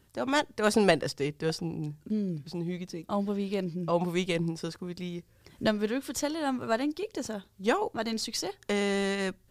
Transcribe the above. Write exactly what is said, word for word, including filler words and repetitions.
Det var, mand, det var sådan en mandagsdate. Det var sådan, mm. sådan en hyggeting. Oven på weekenden. Oven på weekenden, så skulle vi lige... Nå, men vil du ikke fortælle lidt om, hvordan gik det så? Jo. Var det en succes? Øh,